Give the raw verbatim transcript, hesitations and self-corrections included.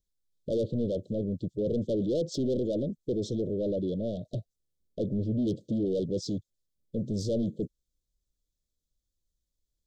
vaya a generar como algún tipo de rentabilidad. Sí lo regalan, pero se lo regalarían a, a algún directivo o algo así. Entonces a mí